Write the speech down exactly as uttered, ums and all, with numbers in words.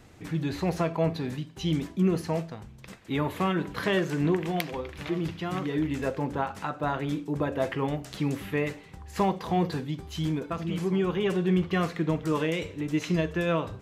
Plus de cent cinquante victimes innocentes. Et enfin, le treize novembre deux mille quinze, il y a eu les attentats à Paris, au Bataclan, qui ont fait cent trente victimes. Parce qu'il vaut mieux rire de deux mille quinze que d'en pleurer, les dessinateurs